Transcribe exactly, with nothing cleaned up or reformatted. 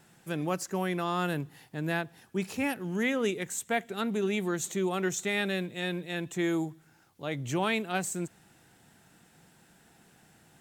and what's going on and, and that, we can't really expect unbelievers to understand and, and, and to like join us in